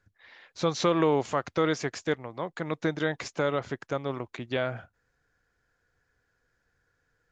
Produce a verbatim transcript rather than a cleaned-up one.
Son solo factores externos, ¿no? Que no tendrían que estar afectando lo que ya,